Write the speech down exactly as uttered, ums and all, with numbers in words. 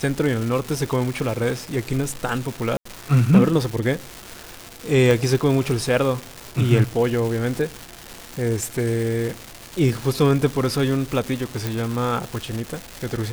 centro y en el norte se come mucho la res y aquí no es tan popular. Uh-huh. A ver, no sé por qué. Eh, aquí se come mucho el cerdo y uh-huh. el pollo, obviamente. Este... Y justamente por eso hay un platillo que se llama cochinita, que traduce